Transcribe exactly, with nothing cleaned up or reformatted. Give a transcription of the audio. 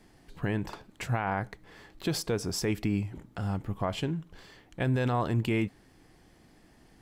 print track just as a safety uh, precaution, and then I'll engage